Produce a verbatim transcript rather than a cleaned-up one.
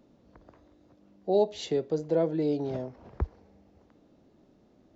общее поздравление